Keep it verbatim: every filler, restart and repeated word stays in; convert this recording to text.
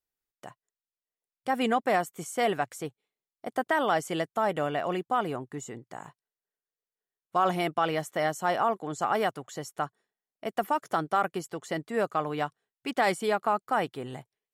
Kävi nopeasti selväksi, että tällaisille taidoille oli paljon kysyntää. Valheenpaljastaja sai alkunsa ajatuksesta, että faktan tarkistuksen työkaluja pitäisi jakaa kaikille,